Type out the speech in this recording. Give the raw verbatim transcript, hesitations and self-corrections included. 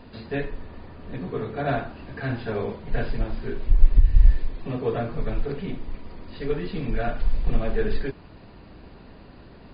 して心から感謝をいたします。この講談交換の時、私ご自身がこの交わりを祝福